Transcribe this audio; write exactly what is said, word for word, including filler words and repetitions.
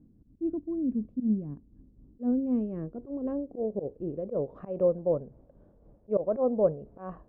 พี่ก็พูดอย่างนี้ทุกทีอ่ะแล้วไงอ่ะก็ต้องมานั่งโกหกอีกแล้วเดี๋ยวใครโดนบ่นโยก็โดนบ่นอีกปะ